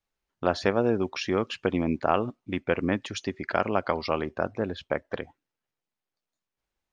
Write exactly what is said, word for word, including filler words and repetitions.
La seva deducció experimental li permet justificar la causalitat de l'espectre.